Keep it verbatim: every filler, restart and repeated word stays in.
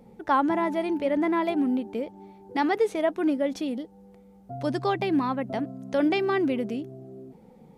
காமராஜரின் பிறந்த நாளை முன்னிட்டு நமது சிறப்பு நிகழ்ச்சியில் புதுக்கோட்டை மாவட்டம் தொண்டைமான் விடுதி